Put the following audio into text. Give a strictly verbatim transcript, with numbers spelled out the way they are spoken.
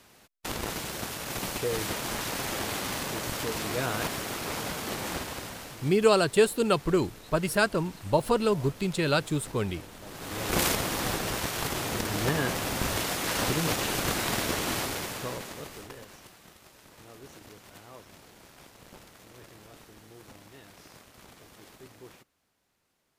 Okay. This is what we got. మీరు అలా చేస్తున్నప్పుడు పది శాతం బఫర్లో గుర్తించేలా చూసుకోండి.